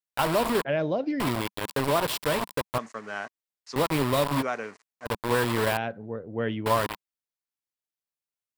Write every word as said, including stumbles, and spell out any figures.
I love your and I love your uniqueness. There's a lot of strength that come from that. So let me love you out of out of where you're at, where where you are.